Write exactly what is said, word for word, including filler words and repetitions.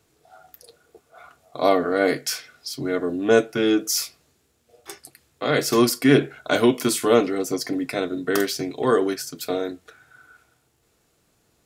Alright, so we have our methods. Alright, so it looks good. I hope this runs, or else that's going to be kind of embarrassing or a waste of time.